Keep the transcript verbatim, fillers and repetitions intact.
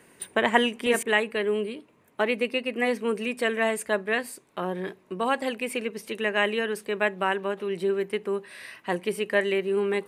उस पर हल्की अप्लाई करूँगी। और ये देखिए कितना स्मूथली चल रहा है इसका ब्रश। और बहुत हल्की सी लिपस्टिक लगा ली और उसके बाद बाल बहुत उलझे हुए थे तो हल्की सी कर ले रही हूँ मैं